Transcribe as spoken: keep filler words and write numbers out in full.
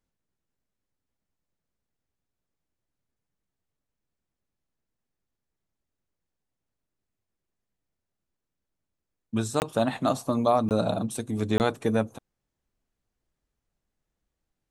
بالظبط، يعني احنا اصلا بعد امسك الفيديوهات كده